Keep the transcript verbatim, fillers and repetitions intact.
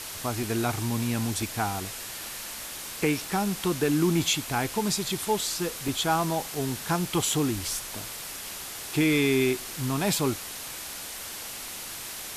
quasi dell'armonia musicale. È il canto dell'unicità, è come se ci fosse, diciamo, un canto solista che non è soltanto